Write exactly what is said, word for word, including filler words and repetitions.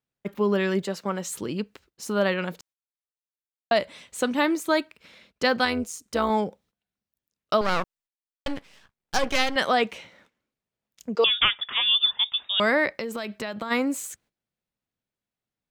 like will literally just want to sleep so that I don't have to. But sometimes like deadlines don't allow. And again, like go is like deadlines